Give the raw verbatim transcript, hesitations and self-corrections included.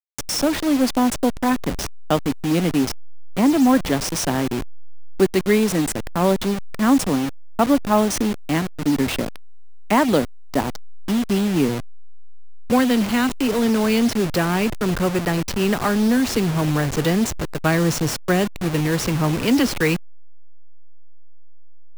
socially responsible practice, healthy communities, and a more just society, with degrees in psychology, counseling, public policy, and leadership. Adler dot E D U. More than half the Illinoisans who died from COVID nineteen are nursing home residents, but the virus has spread through the nursing home industry.